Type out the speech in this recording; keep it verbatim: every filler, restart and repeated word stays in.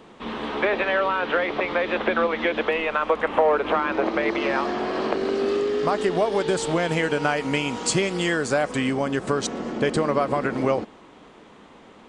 Vision Airlines Racing, they've just been really good to me, and I'm looking forward to trying this baby out. Mikey, what would this win here tonight mean ten years after you won your first Daytona five hundred, and Will?